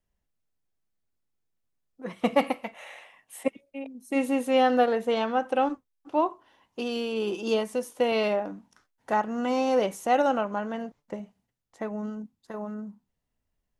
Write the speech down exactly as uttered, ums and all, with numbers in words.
Sí, sí, sí, sí, ándale, se llama trompo y, y es este carne de cerdo normalmente, según, según.